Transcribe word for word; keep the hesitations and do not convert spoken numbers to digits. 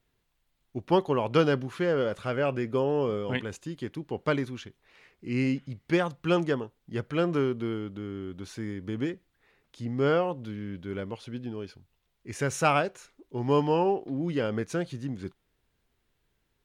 Au point qu'on leur donne à bouffer à, à travers des gants euh, en oui. plastique et tout pour pas les toucher. Et ils perdent plein de gamins. Il y a plein de, de, de, de ces bébés qui meurent du, de la mort subite du nourrisson. Et ça s'arrête au moment où il y a un médecin qui dit « Vous êtes